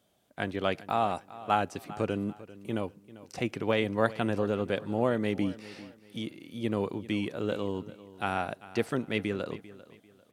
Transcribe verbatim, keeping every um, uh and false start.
and you're like, ah, lads, if you put in, you know, take it away and work on it a little bit more, maybe, you, you know, it would be a little uh, different, maybe a little